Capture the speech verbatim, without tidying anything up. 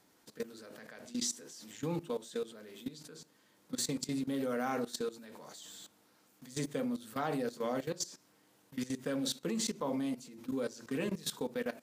pelos atacadistas junto aos seus varejistas, no sentido de melhorar os seus negócios. Visitamos várias lojas, visitamos principalmente duas grandes cooperativas